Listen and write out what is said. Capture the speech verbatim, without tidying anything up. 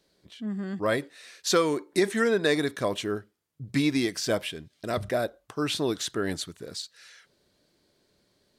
mm-hmm. right? So if you're in a negative culture, be the exception. And I've got personal experience with this.